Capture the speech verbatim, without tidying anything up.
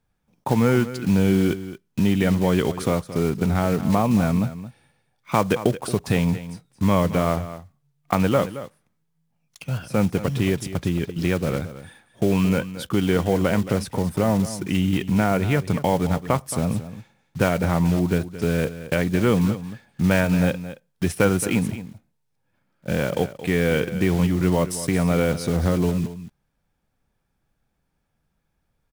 kom ut nu nyligen var ju också att den här mannen hade också tänkt mörda Annie Lööf, Centerpartiets partiledare. Hon skulle hålla en presskonferens i närheten av den här platsen där det här mordet ägde rum, men det ställdes in. Och det hon gjorde var att senare så höll hon